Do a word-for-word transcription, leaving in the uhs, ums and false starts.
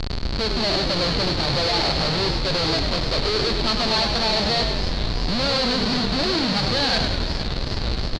Personal information can go out if I use it in the text that is compromised by this. No, it is doing like that.